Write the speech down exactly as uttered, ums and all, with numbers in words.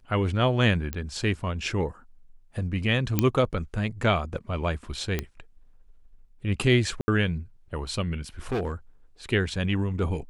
I was now landed and safe on shore, and began to look up and thank God that my life was saved. In a case wherein, there was some minutes before, scarce any room to hope.